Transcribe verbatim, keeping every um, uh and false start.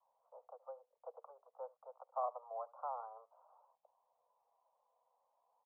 because we typically just give the problem more time.